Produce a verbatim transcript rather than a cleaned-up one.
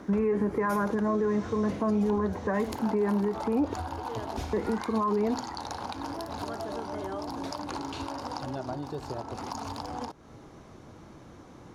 dias até à data não deu informação nenhuma de jeito, digamos assim, informalmente. 아니야, 많이 됐어요.